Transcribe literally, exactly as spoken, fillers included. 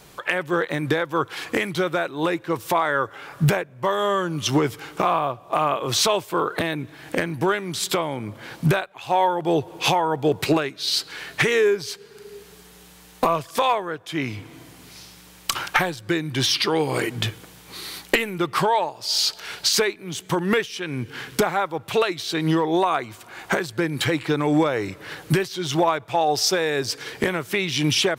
forever and ever into that lake of fire that burns with uh, uh, sulfur and, and brimstone, that horrible, horrible place. His authority has been destroyed. In the cross, Satan's permission to have a place in your life has been taken away. This is why Paul says in Ephesians chapter